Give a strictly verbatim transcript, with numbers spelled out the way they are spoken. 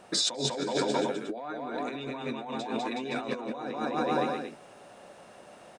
Salted. Why would anyone want it any other way?